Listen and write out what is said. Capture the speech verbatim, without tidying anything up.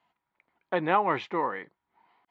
And now our story.